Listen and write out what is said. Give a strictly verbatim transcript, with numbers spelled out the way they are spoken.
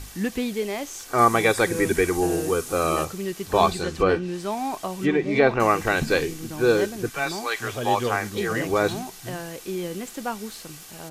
le pays d'Enès. Um, I guess that could be debatable euh, with uh, Boston, but you, you guys know what I'm trying to say. The, the best Lakers of all time here in West. Et Neste Barous.